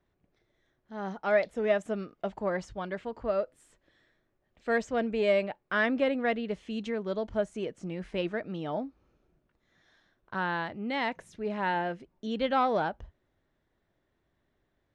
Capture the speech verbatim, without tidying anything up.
Uh, all right, so we have some, of course, wonderful quotes. First one being, I'm getting ready to feed your little pussy its new favorite meal. Uh, next, we have, eat it all up.